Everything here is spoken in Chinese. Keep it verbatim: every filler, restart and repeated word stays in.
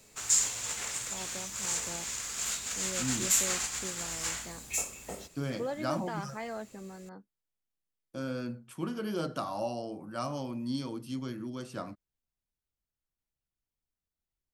好的好的，我有机会去玩一下。除了对，这个然后呢，岛还有什么呢？呃，除了个这个岛，然后你有机会如果想